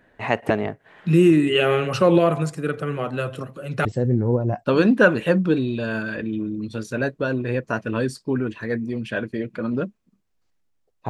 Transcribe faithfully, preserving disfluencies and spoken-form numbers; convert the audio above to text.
الناحيه التانيه. ليه يعني؟ ما شاء الله اعرف ناس كتير بتعمل معادلات تروح بقى انت بسبب ان هو لا. طب انت بتحب ال- المسلسلات بقى اللي هي بتاعت الهاي سكول والحاجات دي ومش عارف ايه والكلام ده؟